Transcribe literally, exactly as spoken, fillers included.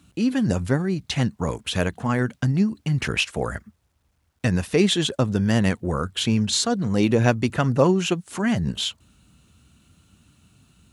Even the very tent ropes had acquired a new interest for him, and the faces of the men at work seemed suddenly to have become those of friends.